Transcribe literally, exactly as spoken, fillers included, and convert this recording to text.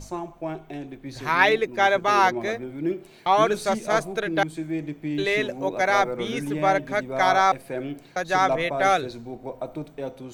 cent point un depuis हाइल करबाक और सशस्त्र लेल ओकरा बीस बरखक कारावास सजा भेटल।